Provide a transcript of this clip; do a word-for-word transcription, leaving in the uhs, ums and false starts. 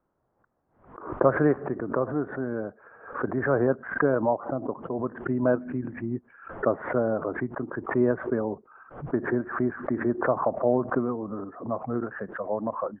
Das ist richtig. Und das ist, äh, für dieser Herbst äh, macht es Oktober das Primärziel sein, dass äh, seitens der C S B O bezirksweise die Sitzsache abhalten oder nach Möglichkeit sogar noch